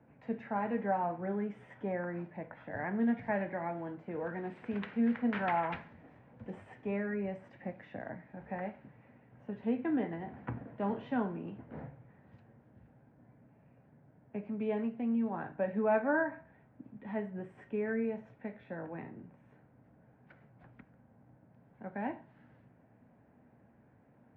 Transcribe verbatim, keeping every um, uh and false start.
to try to draw a really scary picture. I'm going to try to draw one too. We're going to see who can draw the scariest picture, okay? So take a minute. Don't show me. It can be anything you want, but whoever has the scariest picture wins. Okay?